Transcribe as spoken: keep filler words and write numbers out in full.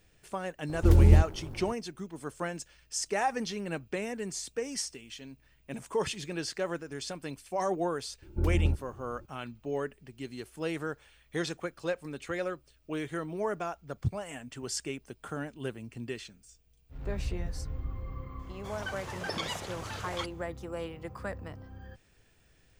Find another way out. She joins a group of her friends scavenging an abandoned space station, and of course she's going to discover that there's something far worse waiting for her on board. To give you a flavor, here's a quick clip from the trailer where you hear more about the plan to escape the current living conditions. There she is. You want to break into this still highly regulated equipment.